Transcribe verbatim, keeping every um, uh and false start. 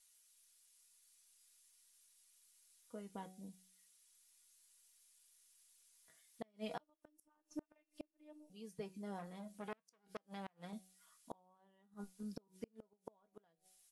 कोई बात नहीं। नहीं नहीं, अब अपन साथ में बैठ के बढ़िया मूवीज देखने वाले हैं, बढ़िया चिल करने वाले हैं। और हम दो तीन लोगों को और बुला